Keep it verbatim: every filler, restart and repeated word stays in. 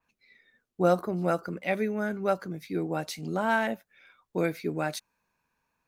Welcome, welcome, everyone. Welcome if you are watching live or if you're watching